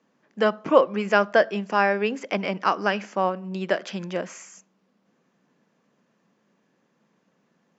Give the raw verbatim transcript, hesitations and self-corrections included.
The probe resulted in firings and an outline for needed changes